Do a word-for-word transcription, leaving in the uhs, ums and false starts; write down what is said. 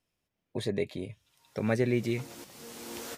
उसे देखिए। तो मज़े लीजिए।